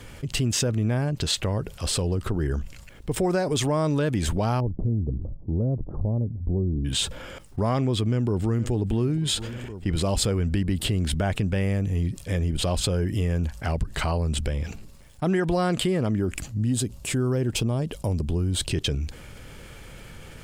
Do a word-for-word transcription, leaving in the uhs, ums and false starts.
nineteen seventy-nine to start a solo career. Before that was Ron Levy's Wild Kingdom, Levtronic Blues. Ron was a member of Roomful of Blues. He was also in B B King's backing band, and he, and he was also in Albert Collins' band. I'm Near Blind Ken. I'm your music curator tonight on The Blues Kitchen.